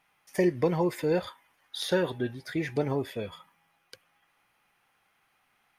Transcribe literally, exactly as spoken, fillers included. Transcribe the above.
Stell Bonhoeffer, sœur de Dietrich Bonhoeffer.